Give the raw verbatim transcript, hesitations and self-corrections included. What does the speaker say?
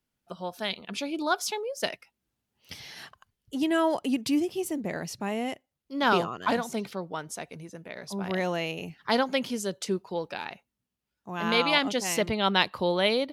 the whole thing. I'm sure he loves her music. You know, you do you think he's embarrassed by it? No, Be honest. I don't think for one second he's embarrassed by really? it. Really? I don't think he's a too cool guy. Wow. And maybe I'm okay. just sipping on that Kool-Aid,